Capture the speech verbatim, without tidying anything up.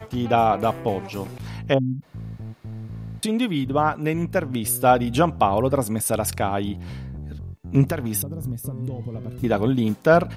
Da, da appoggio. Eh, si individua nell'intervista di Giampaolo trasmessa da Sky, intervista trasmessa dopo la partita con l'Inter,